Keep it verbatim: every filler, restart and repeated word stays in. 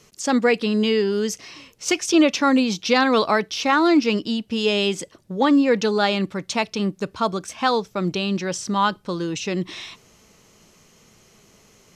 Some breaking news. sixteen attorneys general are challenging E P A's one-year delay in protecting the public's health from dangerous smog pollution.